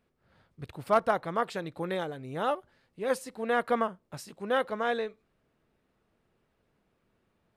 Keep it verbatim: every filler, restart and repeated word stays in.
בתקופת ההקמה, כשאני קונה על הנייר, יש סיכוני הקמה. הסיכוני הקמה האלה